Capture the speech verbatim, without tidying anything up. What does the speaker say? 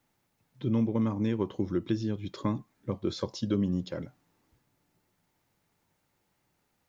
De nombreux Marnais retrouvent le plaisir du train lors de sorties dominicales.